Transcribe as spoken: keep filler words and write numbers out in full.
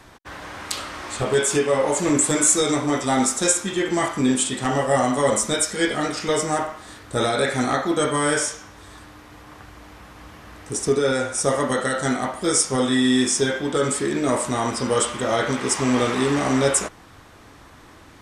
Ich habe jetzt hier bei offenem Fenster nochmal ein kleines Testvideo gemacht, in dem ich die Kamera einfach ans Netzgerät angeschlossen habe, da leider kein Akku dabei ist. Das tut der Sache aber gar keinen Abriss, weil die sehr gut dann für Innenaufnahmen zum Beispiel geeignet ist, wenn man dann eben am Netz